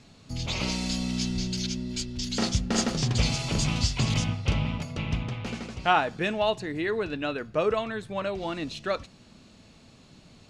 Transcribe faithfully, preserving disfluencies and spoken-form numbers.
Hi, Ben Walter here with another Boat Owners one oh one instruction.